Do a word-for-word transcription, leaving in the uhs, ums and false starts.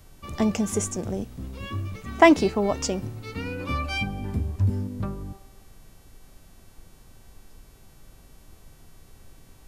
and consistently. Thank you for watching.